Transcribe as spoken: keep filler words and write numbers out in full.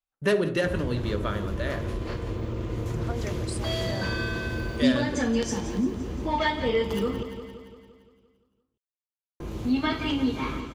That would definitely be a violent act. one hundred percent. 이번 정류소는 호반 대로 이마트입니다.